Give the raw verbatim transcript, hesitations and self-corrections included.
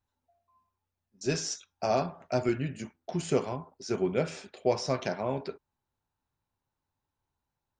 dix A avenue du Couserans, zéro neuf, trois cent quarante